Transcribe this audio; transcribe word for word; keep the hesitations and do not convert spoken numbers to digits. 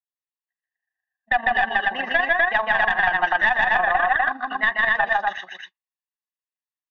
Damunt de la cornisa hi ha una gran balustrada de roca encotinada en les bases.